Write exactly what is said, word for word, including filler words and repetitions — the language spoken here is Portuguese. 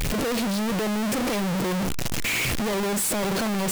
perdida há muito tempo. E aí a história começa